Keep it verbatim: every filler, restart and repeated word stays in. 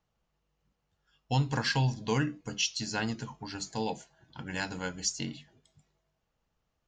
Он прошел вдоль почти занятых уже столов, оглядывая гостей.